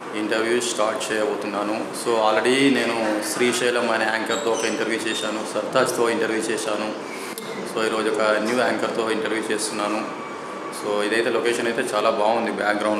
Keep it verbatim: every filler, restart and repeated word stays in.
Interview start చేయబోతున్నాను. So already నేను శ్రీశైలం అనే యాంకర్తో ఒక ఇంటర్వ్యూ చేశాను, సర్తాజ్తో ఇంటర్వ్యూ చేశాను. సో ఈరోజు ఒక న్యూ యాంకర్తో ఇంటర్వ్యూ చేస్తున్నాను. సో ఇదైతే లొకేషన్ అయితే చాలా బాగుంది, బ్యాక్గ్రౌండ్